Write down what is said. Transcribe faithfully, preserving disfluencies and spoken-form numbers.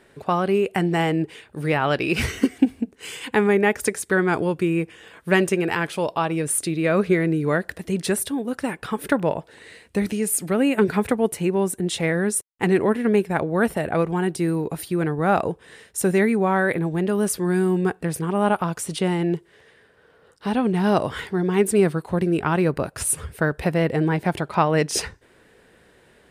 quality and then reality. And my next experiment will be renting an actual audio studio here in New York, but they just don't look that comfortable. They're these really uncomfortable tables and chairs. And in order to make that worth it, I would want to do a few in a row. So there you are in a windowless room. There's not a lot of oxygen. I don't know. It reminds me of recording the audiobooks for Pivot and Life After College.